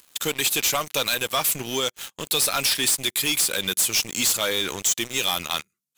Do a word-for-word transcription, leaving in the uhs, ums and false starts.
kündigte Trump dann eine Waffenruhe und das anschließende Kriegsende zwischen Israel und dem Iran an.